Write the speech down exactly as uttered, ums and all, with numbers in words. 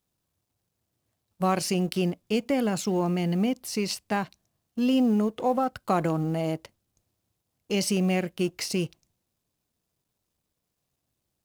Varsinkin Etelä-Suomen metsistä linnut ovat kadonneet. Esimerkiksi